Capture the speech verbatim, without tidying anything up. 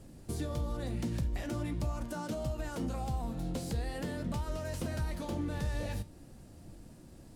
E non importa dove andrò, se nel ballo resterai con me.